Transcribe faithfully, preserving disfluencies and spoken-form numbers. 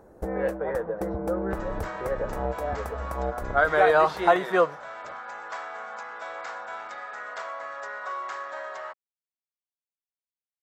Yeah, put your head down. All right, Mariel, how do you feel?